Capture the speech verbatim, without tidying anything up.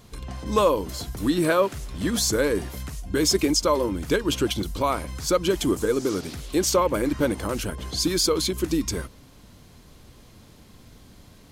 Lowe's, we help, you save. Basic install only. Date restrictions apply. Subject to availability. Installed by independent contractors. See associate for detail.